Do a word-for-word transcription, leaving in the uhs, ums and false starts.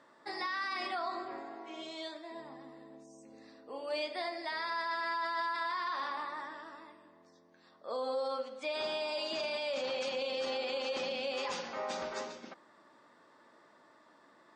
Light on, fill us with the light of day.